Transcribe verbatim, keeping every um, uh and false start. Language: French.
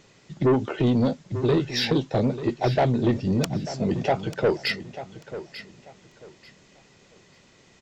Joe Green, Blake Shelton et Adam Levine sont mes quatre coachs.